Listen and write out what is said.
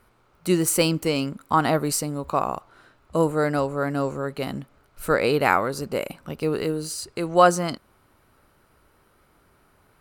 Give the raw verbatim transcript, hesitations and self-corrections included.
do the same thing on every single call over and over and over again for eight hours a day. Like it, it was, it wasn't,